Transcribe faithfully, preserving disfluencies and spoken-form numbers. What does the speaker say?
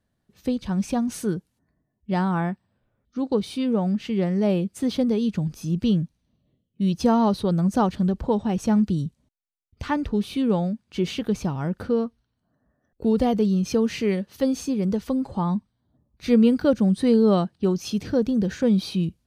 非常相似。然而，如果虚荣是人类自身的一种疾病，与骄傲所能造成的破坏相比，贪图虚荣只是个小儿科。古代的隐修士分析人的疯狂，指明各种罪恶有其特定的顺序，